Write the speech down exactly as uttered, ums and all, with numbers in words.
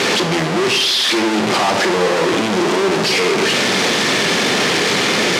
to be rich, skinny, popular, or even unencaged.